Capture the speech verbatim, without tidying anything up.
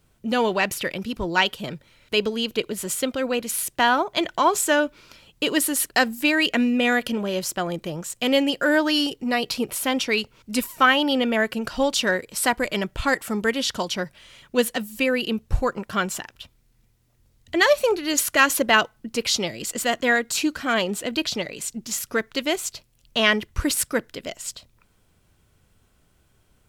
Noah Webster and people like him. They believed it was a simpler way to spell, and also it was a, a very American way of spelling things. And in the early nineteenth century, defining American culture separate and apart from British culture was a very important concept. Another thing to discuss about dictionaries is that there are two kinds of dictionaries, descriptivist and prescriptivist.